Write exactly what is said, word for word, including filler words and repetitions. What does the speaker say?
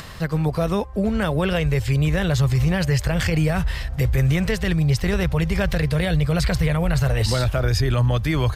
Se ha convocado una huelga indefinida en las oficinas de extranjería dependientes del Ministerio de Política Territorial. Nicolás Castellano, buenas tardes. Buenas tardes, sí. Los motivos